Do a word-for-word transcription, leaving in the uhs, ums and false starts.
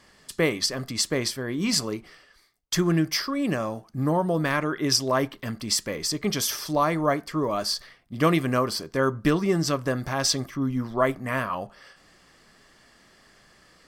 space, empty space, very easily. To a neutrino, normal matter is like empty space. It can just fly right through us. You don't even notice it. There are billions of them passing through you right now.